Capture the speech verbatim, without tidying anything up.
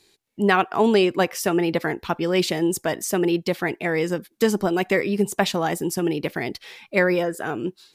not only like so many different populations, but so many different areas of discipline. Like there, you can specialize in so many different areas. Um,